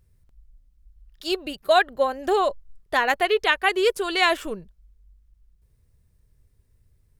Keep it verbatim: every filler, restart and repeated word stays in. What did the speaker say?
কি বিকট গন্ধ! তাড়াতাড়ি টাকা দিয়ে চলে আসুন।